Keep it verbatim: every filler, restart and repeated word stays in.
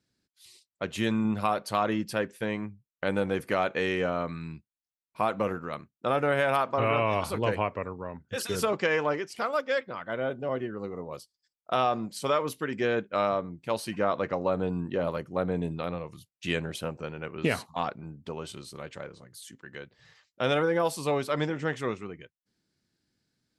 a gin hot toddy type thing, and then they've got a um, hot buttered rum. And I've never had hot buttered oh, rum. Okay. I love hot buttered rum. It's, it's okay. Like it's kind of like eggnog. I had no idea really what it was. Um, so that was pretty good. Um, Kelsey got like a lemon, yeah, like lemon and I don't know if it was gin or something, and it was yeah. hot and delicious. And I tried it, it was like super good. And then everything else is always, I mean, their drinks are always really good.